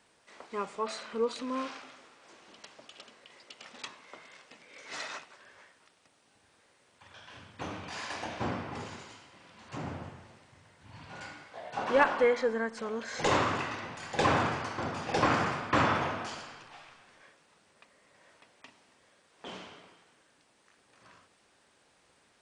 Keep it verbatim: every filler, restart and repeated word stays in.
ja, vast los te maken. Ja, deze draait zo los.